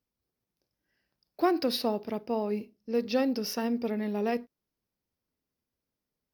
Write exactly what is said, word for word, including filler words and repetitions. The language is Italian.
Quanto sopra, poi, leggendo sempre nella let